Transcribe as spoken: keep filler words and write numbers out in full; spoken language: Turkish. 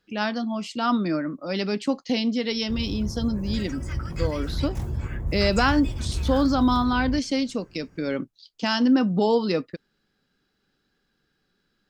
Lerden hoşlanmıyorum. Öyle, böyle, çok tencere yemeği insanı değilim doğrusu. Eee, ben son zamanlarda şeyi çok yapıyorum, kendime bowl yapıyorum.